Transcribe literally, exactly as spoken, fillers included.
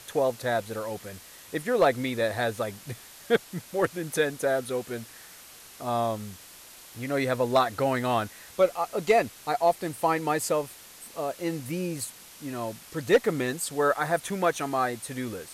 twelve tabs that are open. If you're like me that has like more than ten tabs open, um, you know you have a lot going on. But uh, again, I often find myself uh, in these, you know, predicaments where I have too much on my to-do list.